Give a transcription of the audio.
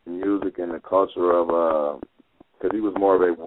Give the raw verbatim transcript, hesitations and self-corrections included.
music and the culture of, because uh, he was more of a